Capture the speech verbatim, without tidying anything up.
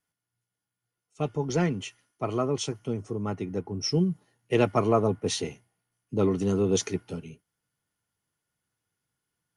Fa pocs anys, parlar del sector informàtic de consum era parlar del Pe Ce, de l'ordinador d'escriptori.